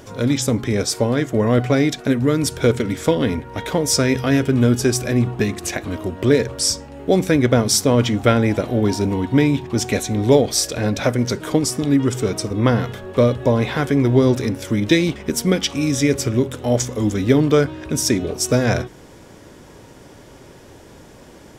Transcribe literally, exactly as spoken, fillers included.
at least on P S five where I played, and it runs perfectly fine. I can't say I ever noticed any big technical blips. One thing about Stardew Valley that always annoyed me was getting lost and having to constantly refer to the map, but by having the world in three D, it's much easier to look off over yonder and see what's there.